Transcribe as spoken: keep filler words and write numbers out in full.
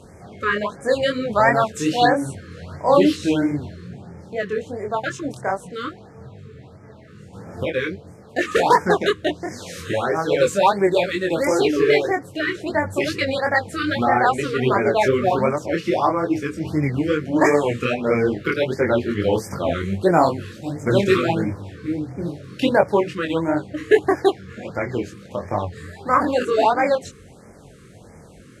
Weihnachtssingen, Weihnachtsstress und durch den, ja, durch einen Überraschungsgast, ne? Wer denn? Ja, also das sagen wir dir am Ende der Folge. Wir schicken dich jetzt gleich wieder zurück in die Redaktion und dann darfst du mit mal wieder kommen. Ich überlasse euch die Arbeit, ich setze mich in die Glühweinbude und dann äh, könnt ihr mich da gar nicht irgendwie raustragen. Genau. Dann bringt ihr einen Kinderpunsch, mein Junge. Ja, danke, Papa. Machen wir so, aber jetzt